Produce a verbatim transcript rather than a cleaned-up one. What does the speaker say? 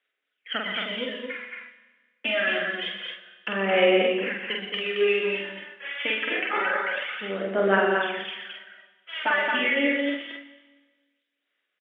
company, and I've been doing sacred art for the last five years.